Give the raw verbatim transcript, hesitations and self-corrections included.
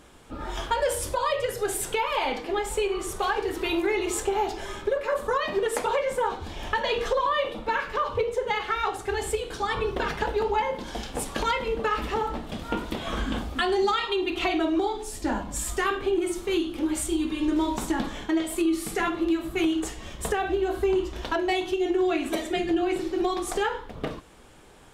And the spiders were scared. Can I see these spiders being really scared? Look how frightened the spiders are. And they climbed back up into their house. Can I see you climbing back up your web? Climbing back up. And the lightning became a monster, stamping his feet. Can I see you being the monster? And let's see you stamping your feet, stamping your feet and making a noise. Let's make the noise of the monster.